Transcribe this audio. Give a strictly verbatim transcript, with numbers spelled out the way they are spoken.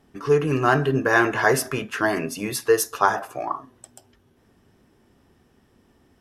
Including London-bound high-speed trains use this platform.